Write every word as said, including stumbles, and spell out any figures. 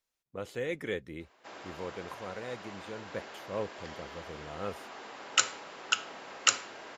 Mae lle gredu i fod yn chwarae ag injan betrol pan gafodd ei ladd.